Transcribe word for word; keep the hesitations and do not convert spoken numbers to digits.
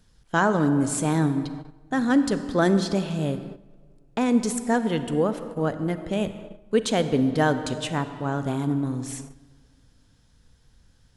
Following the sound, the hunter plunged ahead and discovered a dwarf caught in a pit, which had been dug to trap wild animals.